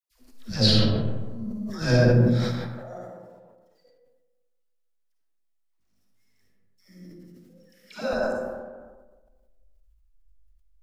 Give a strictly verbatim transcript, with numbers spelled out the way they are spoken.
Eso. Eh,